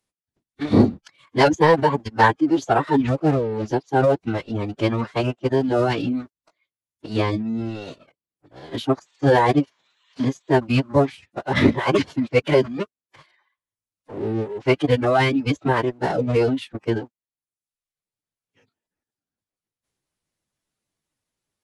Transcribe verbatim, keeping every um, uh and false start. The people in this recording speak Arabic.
لا بس انا بعد- بعتبر صراحة الجوكر وزاب ثروت ما- يعني كانوا حاجة كده اللي هو ايه، يعني شخص عارف لسه بيكبر عارف الفكرة دي، وفاكر ان هو يعني بيسمع راب بقى وهيوش وكده.